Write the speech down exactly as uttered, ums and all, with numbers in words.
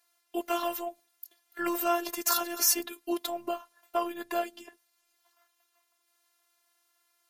Auparavant, l'ovale était traversé de haut en bas par une dague.